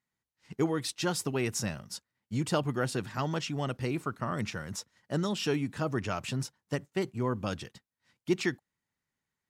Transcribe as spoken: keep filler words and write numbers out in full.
It works just the way it sounds. You tell Progressive how much you want to pay for car insurance, and they'll show you coverage options that fit your budget. Get your